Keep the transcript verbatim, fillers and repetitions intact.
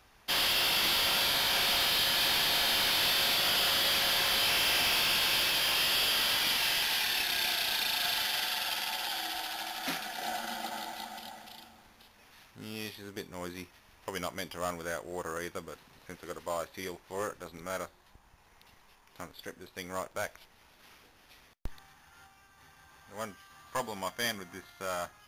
Yeah, she's a bit noisy. Probably not meant to run without water either, but since I've got to buy a seal for it, it doesn't matter. Time to strip this thing right back. The one problem I found with this uh,